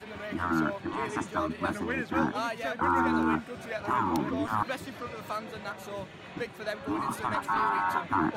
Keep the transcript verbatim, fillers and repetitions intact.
Yeah, it's done. Uh, yeah, we're going to win. Good to get the win, of course. Especially in front of the fans and that, so big for them going into the next few weeks.